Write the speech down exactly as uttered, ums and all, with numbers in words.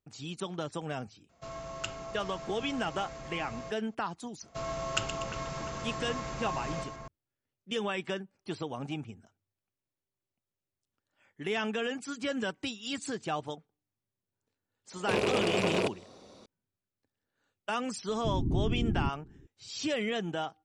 集中的重量级，叫做国民党的两根大柱子，一根叫马英九，另外一根就是王金平了。两个人之间的第一次交锋是在二零零五年，当时候国民党现任的